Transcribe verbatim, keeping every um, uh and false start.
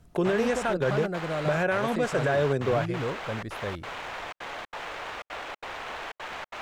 कुंदड़ीअ सां गॾु बहिराणो बि सजायो वेंदो आहे।